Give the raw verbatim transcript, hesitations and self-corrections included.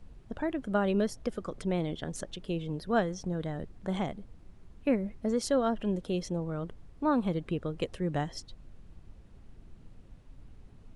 The part of the body most difficult to manage on such occasions was, no doubt, the head. Here, as is so often the case in the world, long-headed people get through best.